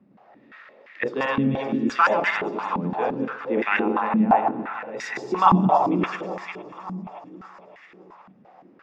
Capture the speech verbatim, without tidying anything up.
Es werden im zweiten Schritt heute dem einen, es ist immer auch mit